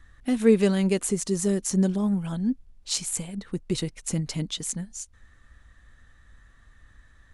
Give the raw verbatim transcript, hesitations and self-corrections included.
"Every villain gets his deserts in the long run," she said with bitter sententiousness.